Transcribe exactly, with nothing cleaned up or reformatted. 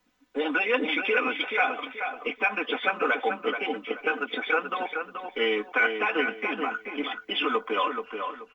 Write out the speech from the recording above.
En realidad ni siquiera rechazar, están rechazando la competencia, están rechazando eh, tratar el tema, es, eso es lo peor, lo peor.